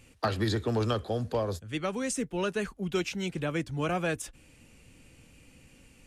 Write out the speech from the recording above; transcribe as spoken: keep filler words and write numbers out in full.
Až bych řekl možná kompars. Vybavuje si po letech útočník David Moravec.